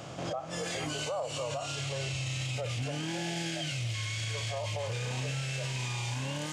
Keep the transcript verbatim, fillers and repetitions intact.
That's the heat as well, so that's the